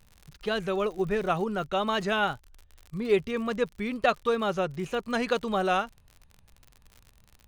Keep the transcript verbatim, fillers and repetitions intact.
इतक्या जवळ उभे राहू नका माझ्या! मी एटीएममध्ये पिन टाकतोय माझा, दिसत नाही का तुम्हाला?